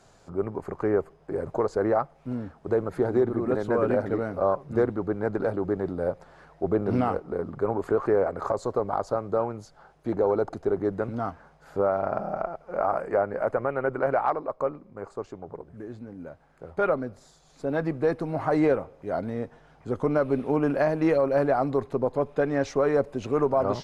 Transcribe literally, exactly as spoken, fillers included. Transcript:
الجنوب افريقيه يعني كره سريعه مم. ودايما فيها ديربي بين النادي الاهلي اه ديربي وبين النادي الاهلي وبين وبين نعم. الجنوب افريقيا يعني خاصه مع سان داونز في جولات كتيره جدا نعم ف يعني اتمنى النادي الاهلي على الاقل ما يخسرش المباراه دي باذن الله. بيراميدز السنه دي بدايته محيره، يعني اذا كنا بنقول الاهلي او الاهلي عنده ارتباطات ثانيه شويه بتشغله بعض